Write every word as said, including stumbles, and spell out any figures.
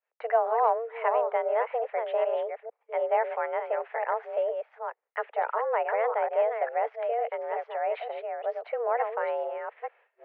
to go home, having done nothing for Jamie, and therefore nothing for Elsie, after all my grand ideas of rescue and restoration, was too mortifying.